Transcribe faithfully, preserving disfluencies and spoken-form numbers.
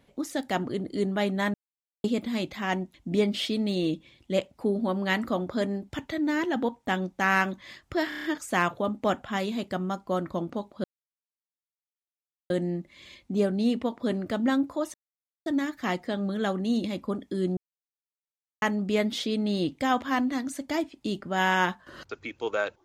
อุตสาหกรรมอื่นๆไว้นั้นเฮ็ดให้ทานเบียนชินีและคู่ร่วมงานของเพิ่นพัฒนาระบบต่างๆเพื่อรักษาความปลอดภัยให้กรรมกรของพวกเพิ่นเดี๋ยวนี้พวกเพิ่นกำลังโฆษณาขายเครื่องมือเหล่านี้ให้คนอื่นอันเบียนชินีกล่าวผ่านทาง Skype อีกว่า The people that